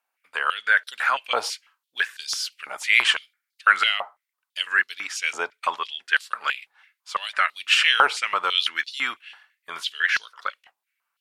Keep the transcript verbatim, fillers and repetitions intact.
there that could help us with this pronunciation. Turns out, everybody says it a little differently. So I thought we'd share some of those with you in this very short clip.